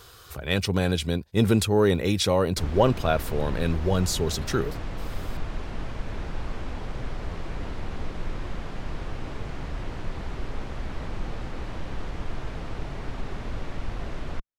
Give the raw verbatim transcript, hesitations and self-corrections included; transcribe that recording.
financial management, inventory, and H R into one platform and one source of truth.